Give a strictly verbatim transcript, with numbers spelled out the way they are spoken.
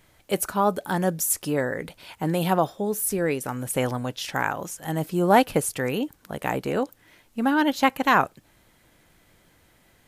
It's called Unobscured, and they have a whole series on the Salem witch trials. And if you like history, like I do, you might want to check it out.